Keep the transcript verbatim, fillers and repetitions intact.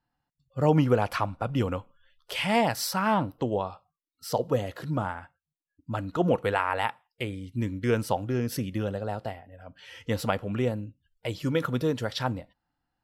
เรามีเวลาทำแป๊บเดียวเนาะแค่สร้างตัวซอฟต์แวร์ขึ้นมามันก็หมดเวลาแล้วไอ้หนึ่งเดือนสองเดือนสี่เดือนแล้วก็แล้วแต่นะครับอย่างสมัยผมเรียนไอ้ Human Computer Interaction เนี่ย